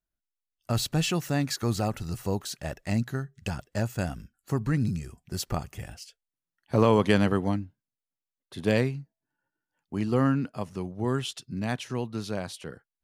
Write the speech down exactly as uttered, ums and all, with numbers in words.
A special thanks goes out to the folks at Anchor dot f m for bringing you this podcast. Hello again, everyone. Today, we learn of the worst natural disaster